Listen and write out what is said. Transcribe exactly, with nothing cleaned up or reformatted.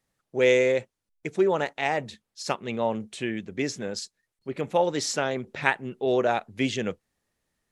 where if we want to add something on to the business, we can follow this same pattern, order, vision of